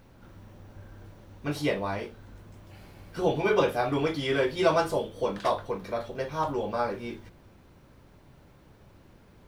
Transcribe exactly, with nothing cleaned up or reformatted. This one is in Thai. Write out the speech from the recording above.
มันเขียนไว้คือผมเพิ่งไปเปิดแฟ้มดูเมื่อกี้เลยพี่แล้วมันส่งผลต่อผลกระทบในภาพรวมมากเลยพี่